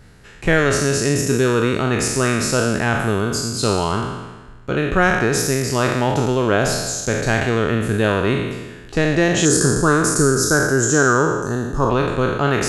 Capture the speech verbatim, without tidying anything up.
carelessness, instability, unexplained sudden affluence, and so on. But in practice, things like multiple arrests, spectacular infidelity, tendentious complaints to inspectors general and public but unexplained